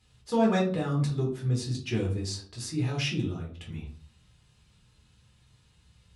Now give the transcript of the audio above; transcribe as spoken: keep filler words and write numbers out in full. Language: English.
So I went down to look for Missus Jervis to see how she liked me.